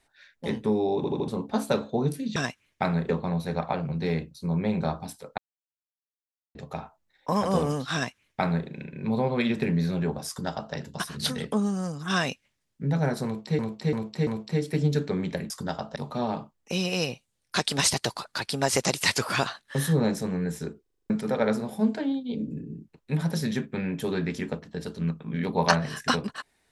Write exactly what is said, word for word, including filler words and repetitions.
えっうん。と、そのパスタが焦げついちゃう、はい。あの、可能性があるので、その麺がパスタとか、うんあと、うんうん。はい。あの、もともと入れてる水の量が少なかったりとかあ、そう、するので、うんうん。はい。だからその定の定の定の定期的にちょっと見たり少なかったりとか、ええ、書きましたとか、書き混ぜたりだとか。そうなんです、そうなんです。うんとだからその本当に、果たしてじゅっぷんちょうどでできるかって言ったらちょっとよくわからないんですけあ、ど、